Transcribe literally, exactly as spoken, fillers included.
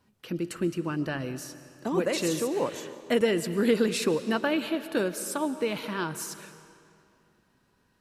can be twenty-one days. Oh, which that's is, short. It is really short. Now, they have to have sold their house